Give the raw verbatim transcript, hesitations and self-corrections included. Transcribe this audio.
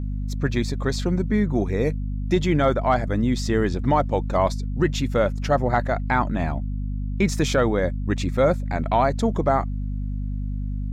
It's producer Chris from The Bugle here. Did you know that I have a new series of my podcast, Richie Firth Travel Hacker, out now? It's the show where Richie Firth and I talk about